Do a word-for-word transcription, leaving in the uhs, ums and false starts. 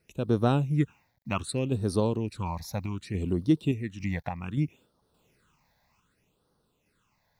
کتاب وحی در سال هزار و چهارصد و چهل و یک هجری قمری